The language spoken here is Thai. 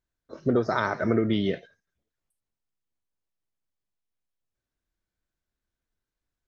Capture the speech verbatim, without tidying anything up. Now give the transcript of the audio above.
มันดูสะอาดอะมันดูดีอะ